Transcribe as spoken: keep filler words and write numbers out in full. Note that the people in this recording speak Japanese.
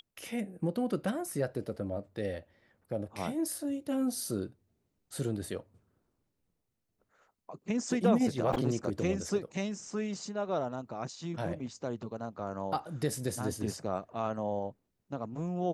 け、もともとダンスやってたのもあって、僕あの、はい。懸垂ダンスするんですよ。あ懸垂ダンスっイメージてあれですか？湧きにくいと思うん懸垂、ですけど。懸垂しながらなんか足踏はい。みしたりとか、なんかあの、あ、ですですなんですです。ていうんですか、あの、なんかムーンウォ